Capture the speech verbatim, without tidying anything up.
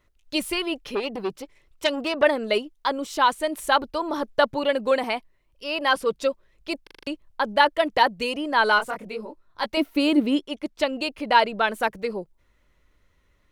ਕਿਸੇ ਵੀ ਖੇਡ ਵਿੱਚ ਚੰਗੇ ਬਣਨ ਲਈ ਅਨੁਸ਼ਾਸਨ ਸਭ ਤੋਂ ਮਹੱਤਵਪੂਰਨ ਗੁਣ ਹੈ। ਇਹ ਨਾ ਸੋਚੋ ਕੀ ਤੁਸੀਂ ਅੱਧਾ ਘੰਟਾ ਦੇਰੀ ਨਾਲ ਆ ਸਕਦੇ ਹੋ ਅਤੇ ਫਿਰ ਵੀ ਇੱਕ ਚੰਗੇ ਖਿਡਾਰੀ ਬਣ ਸਕਦੇ ਹੋ।